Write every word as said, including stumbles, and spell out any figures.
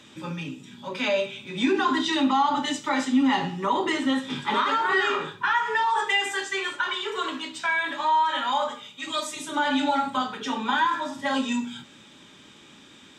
for me, okay? If you know that you're involved with this person, you have no business, and I don't believe, I know that there's such thing as, I mean, you're going to get turned on and all that. You're going to see somebody you want to fuck, but your mind's supposed to tell you,